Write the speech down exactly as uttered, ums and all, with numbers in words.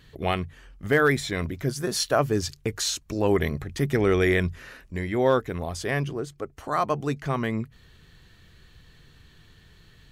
one very soon, because this stuff is exploding, particularly in New York and Los Angeles, but probably coming